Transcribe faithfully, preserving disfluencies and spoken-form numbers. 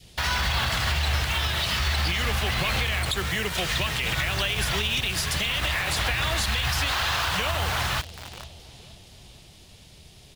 Beautiful bucket after beautiful bucket. L A's lead is ten as Fowles makes it no.